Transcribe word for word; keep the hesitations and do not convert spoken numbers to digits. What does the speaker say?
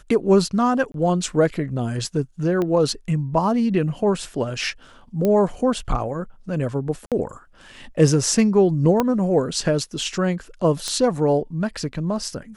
It was not at once recognized that there was embodied in horseflesh more horsepower than ever before, as a single Norman horse has the strength of several Mexican mustangs.